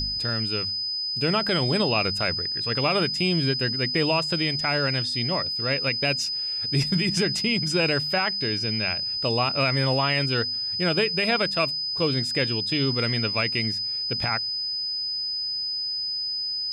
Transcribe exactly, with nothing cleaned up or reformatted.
in terms of they're not going to win a lot of tiebreakers. Like a lot of the teams that they're like they lost to the entire N F C North, right? Like that's these are teams that are factors in that. The I mean the Lions are, you know, they they have a tough closing schedule too, but I mean the Vikings, the Pack